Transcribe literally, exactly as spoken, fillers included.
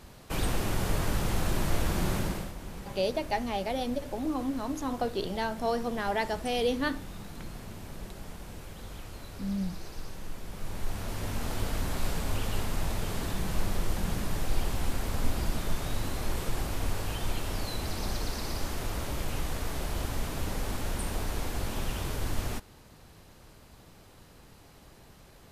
Kể chắc cả ngày cả đêm chứ cũng không không xong câu chuyện đâu. Thôi hôm nào ra cà phê đi ha. Ừ.